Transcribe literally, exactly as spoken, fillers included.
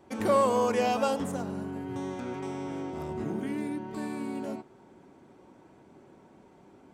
Corri avanzare.